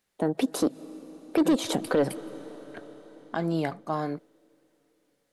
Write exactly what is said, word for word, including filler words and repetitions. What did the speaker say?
일단 피티. 피티 추천. 그래서. 아니, 약간